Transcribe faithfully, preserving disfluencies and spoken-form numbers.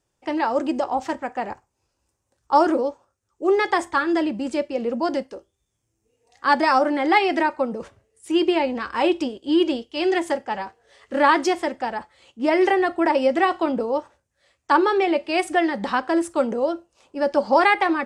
ಯಾಕಂದರೆ ಅವ್ರಿಗಿದ್ದ ಆಫರ್ ಪ್ರಕಾರ ಅವರು ಉನ್ನತ ಸ್ಥಾನದಲ್ಲಿ ಬಿ ಜೆ ಪಿಯಲ್ಲಿ ಇರ್ಬೋದಿತ್ತು. ಆದರೆ ಅವ್ರನ್ನೆಲ್ಲ ಎದುರಾಕೊಂಡು ಸಿ ಬಿ ಐನ, ಐ ಟಿ, ಇ ಡಿ, ಕೇಂದ್ರ ಸರ್ಕಾರ, ರಾಜ್ಯ ಸರ್ಕಾರ ಎಲ್ಲರನ್ನ ಕೂಡ ಎದುರಾಕೊಂಡು ತಮ್ಮ ಮೇಲೆ ಕೇಸ್ಗಳನ್ನ ದಾಖಲಿಸ್ಕೊಂಡು ಇವತ್ತು ಹೋರಾಟ ಮಾಡಿ